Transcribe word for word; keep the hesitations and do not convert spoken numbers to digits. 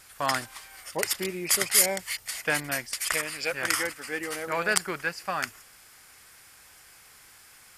Fine. What speed are you supposed to have? ten megs. ten? Is that yeah. pretty good for video and everything? Oh, that's good. That's fine.